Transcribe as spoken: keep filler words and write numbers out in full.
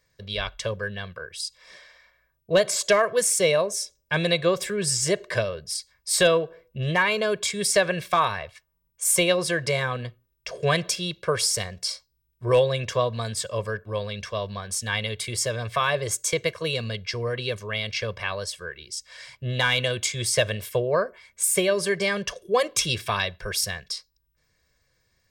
the October numbers. Let's start with sales. I'm going to go through zip codes. So nine oh two seven five, sales are down twenty percent. Rolling twelve months over rolling twelve months. nine oh two seven five is typically a majority of Rancho Palos Verdes. nine oh two seven four, sales are down twenty-five percent.